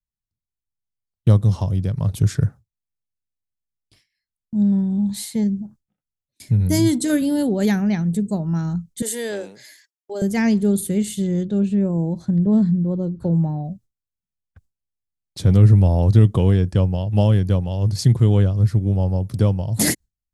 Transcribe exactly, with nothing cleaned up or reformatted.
要更好一点嘛，就是。嗯，是的。嗯，但是就是因为我养了两只狗嘛，就是我的家里就随时都是有很多很多的狗毛，全都是毛，就是狗也掉毛，猫也掉毛，幸亏我养的是无毛猫，不掉毛。